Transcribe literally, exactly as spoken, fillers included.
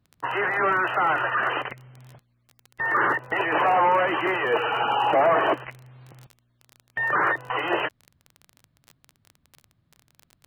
Give you an assignment. Engine five oh eight unit. Four.